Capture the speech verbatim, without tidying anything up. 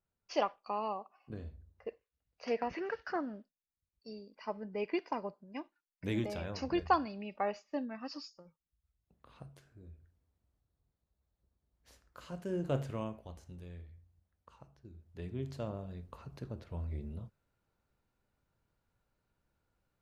사실 아까 네. 그 제가 생각한 이 답은 네 글자거든요. 네 근데 글자요? 두 네. 글자는 이미 말씀을 하셨어요. 카드. 카드가 들어갈 것 같은데, 카드. 네 글자의 카드가 들어간 게 있나?